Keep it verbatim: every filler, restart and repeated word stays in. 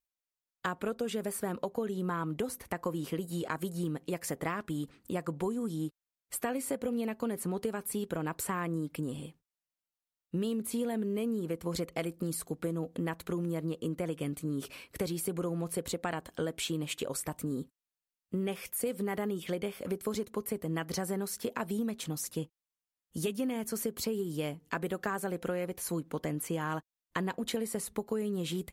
A protože ve svém okolí mám dost takových lidí a vidím, jak se trápí, jak bojují, stali se pro mě nakonec motivací pro napsání knihy. Mým cílem není vytvořit elitní skupinu nadprůměrně inteligentních, kteří si budou moci připadat lepší než ti ostatní. Nechci v nadaných lidech vytvořit pocit nadřazenosti a výjimečnosti. Jediné, co si přeji, je, aby dokázali projevit svůj potenciál a naučili se spokojeně žít